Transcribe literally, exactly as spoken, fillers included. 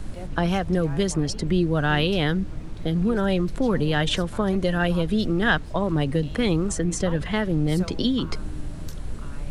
I have no business to be what I am, and when I am forty, I shall find that I have eaten up all my good things instead of having them to eat.